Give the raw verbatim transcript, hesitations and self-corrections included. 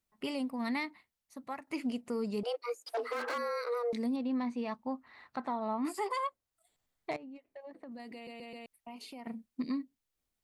Tapi lingkungannya suportif gitu, jadi masih heeh, alhamdulillahnya dia masih aku ketolong. Kayak gitu sebagai fresher, mhm.